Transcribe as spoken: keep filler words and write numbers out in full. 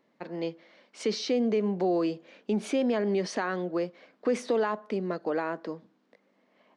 se scende in voi, insieme al mio sangue, questo latte immacolato?